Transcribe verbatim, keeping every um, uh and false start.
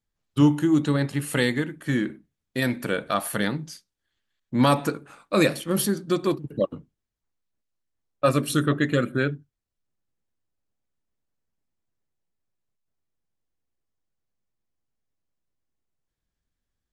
do que o teu entry fragger que entra à frente, mata. Aliás, vamos ser de outra forma. Estás a perceber o que é que eu quero dizer?